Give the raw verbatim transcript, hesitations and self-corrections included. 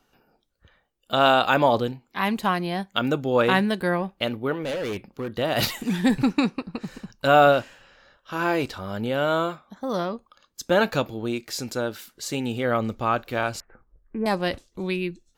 Uh, I'm Alden. I'm Tanya. I'm the boy. I'm the girl. And we're married. We're dead. uh, hi, Tanya. Hello. It's been a couple weeks since I've seen you here on the podcast. Yeah, but we